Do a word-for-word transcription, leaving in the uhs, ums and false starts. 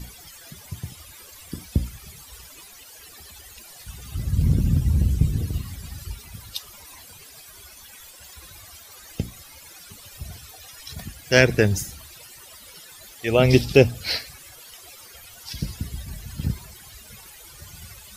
Tertemiz. Yılan gitti.